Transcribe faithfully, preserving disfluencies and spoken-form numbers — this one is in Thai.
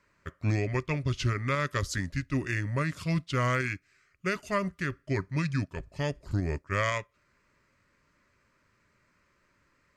กลัวว่าต้องเผชิญหน้ากับสิ่งที่ตัวเองไม่เข้าใจและความเก็บกดเมื่ออยู่กับครอบครัวครับ